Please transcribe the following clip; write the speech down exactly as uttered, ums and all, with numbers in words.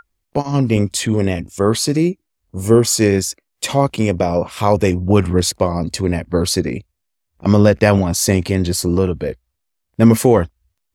responding to an adversity versus talking about how they would respond to an adversity. I'm going to let that one sink in just a little bit. Number four,